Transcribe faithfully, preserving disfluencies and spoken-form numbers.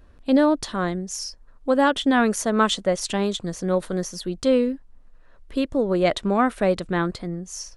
In old times, without knowing so much of their strangeness and awfulness as we do, people were yet more afraid of mountains.